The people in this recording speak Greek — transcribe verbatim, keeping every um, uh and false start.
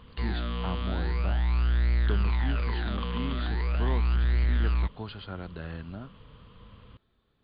της Αμόεβα, τον οποίο χρησιμοποίησε πρώτος το χίλια οκτακόσια σαράντα ένα